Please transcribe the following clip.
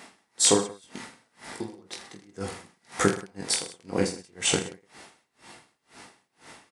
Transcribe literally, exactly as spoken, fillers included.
sort of fluid to be the predominant sort of noise into your surgery.